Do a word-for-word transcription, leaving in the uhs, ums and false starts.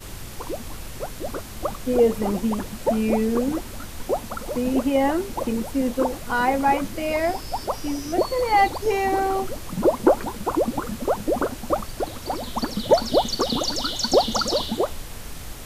He is indeed huge. See him? Can you see his little eye right there? He's looking at you.